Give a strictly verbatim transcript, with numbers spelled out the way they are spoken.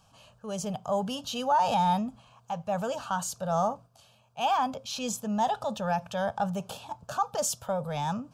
who is an O B G Y N at Beverly Hospital, and she's the medical director of the Compass program,